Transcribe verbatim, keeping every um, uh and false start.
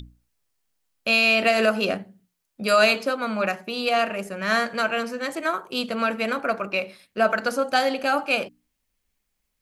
Eh, radiología. Yo he hecho mamografía, resonancia, no, resonancia no, y tomografía no, pero porque los aparatos son tan delicados que